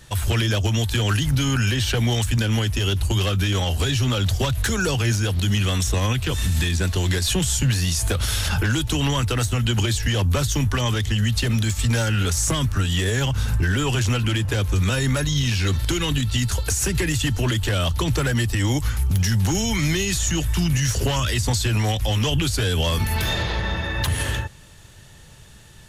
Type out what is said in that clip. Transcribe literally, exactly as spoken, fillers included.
Frôler la remontée en Ligue deux, les Chamois ont finalement été rétrogradés en Régional trois. Que leur réserve deux mille vingt-cinq? Des interrogations subsistent. Le tournoi international de Bressuire bat son plein avec les huitièmes de finale simple hier. Le régional de l'étape Maë Malige, tenant du titre, s'est qualifié pour l'écart. Quant à la météo, du beau mais surtout du froid essentiellement en Nord-de-Sèvres.